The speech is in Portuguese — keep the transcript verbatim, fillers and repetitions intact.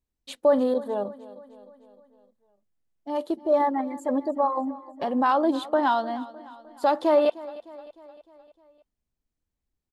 Disponível. É, que pena, ia ser muito bom. Era uma aula de espanhol, né? Só que aí